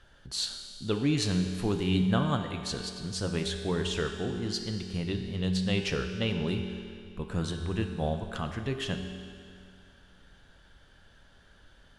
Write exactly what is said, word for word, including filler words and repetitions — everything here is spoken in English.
The reason for the non-existence of a square circle is indicated in its nature, namely, because it would involve a contradiction.